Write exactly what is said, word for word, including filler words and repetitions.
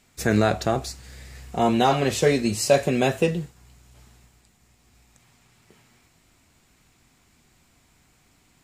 ten laptops. Um, now I'm going to show you the second method.